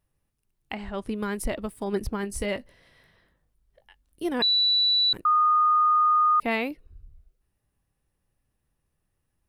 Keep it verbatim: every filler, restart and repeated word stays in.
a healthy mindset, a performance mindset, you know, okay?